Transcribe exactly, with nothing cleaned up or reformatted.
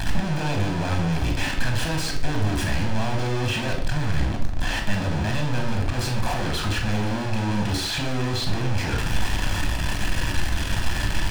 Unguided by me, confess everything while there is yet time, and abandon the present course which may lead you into serious danger.